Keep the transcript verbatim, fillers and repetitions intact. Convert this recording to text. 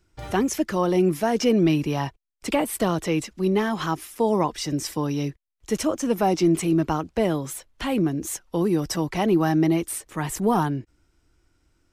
Thanks for calling Virgin Media. To get started, we now have four options for you. To talk to the Virgin team about bills, payments, or your Talk Anywhere minutes, press one.